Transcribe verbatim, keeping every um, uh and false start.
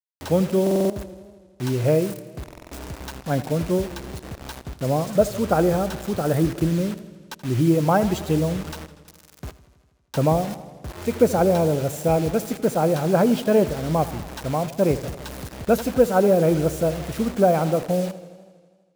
كنترول هي هي ماين كنترول تمام. بس تفوت عليها بتفوت على هي الكلمة اللي هي ماين بشتيلونج تمام. تكبس عليها للغسالة، بس تكبس عليها هلا هي اشتريتها انا ما في تمام اشتريتها، بس تكبس عليها لهي الغسالة انت شو بتلاقي عندك هون؟